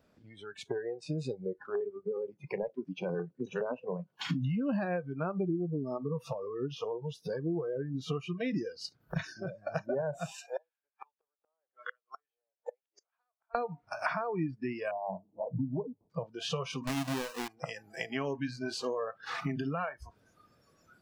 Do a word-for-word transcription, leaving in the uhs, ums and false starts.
user experiences and the creative ability to connect with each other internationally. You have an unbelievable number of followers almost everywhere in the social medias. Yes. How how is the uh, weight of the social media in, in, in your business or in the life of